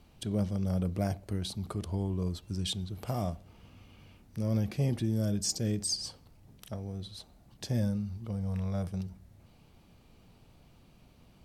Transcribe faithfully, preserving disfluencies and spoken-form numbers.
to whether or not a black person could hold those positions of power. Now, when I came to the United States, I was ten, going on eleven.